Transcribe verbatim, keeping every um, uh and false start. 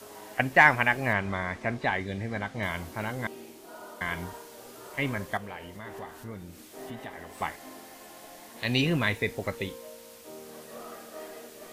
ฉันจ้างพนักงานมาฉันจ่ายเงินให้พนักงานพนักงานให้มันกำไรมากกว่าเงินที่จ่ายลงไปอันนี้คือ mindset ปกติ